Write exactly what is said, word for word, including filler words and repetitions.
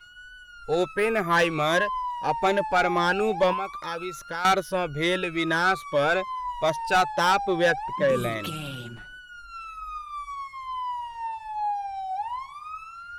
Oppenheimer अपन परमाणु बमक आविष्कार सँ भेल विनाश पर पश्चाताप व्यक्त कयलनि।